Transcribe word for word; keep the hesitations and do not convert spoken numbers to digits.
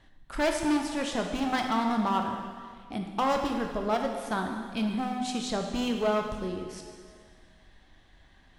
Christminster shall be my alma mater, and I'll be her beloved son, in whom she shall be well pleased.